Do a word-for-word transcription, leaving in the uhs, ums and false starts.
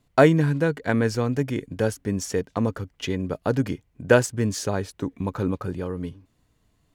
ꯑꯩꯅ ꯍꯟꯗꯛ ꯑꯦꯃꯥꯖꯣꯟꯗꯒꯤ ꯗꯁꯕꯤꯟ ꯁꯦꯠ ꯑꯃꯈꯛ ꯆꯦꯟꯕ ꯑꯗꯨꯒꯤ ꯗꯁꯕꯤꯟ ꯁꯥꯏꯖꯇꯨ ꯃꯈꯜ ꯃꯈꯜ ꯌꯥꯎꯔꯝꯃꯤ꯫